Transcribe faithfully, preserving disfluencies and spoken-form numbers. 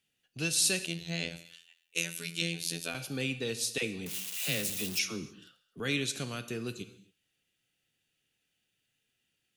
The second half, every game since I made that statement has been true. Raiders come out there looking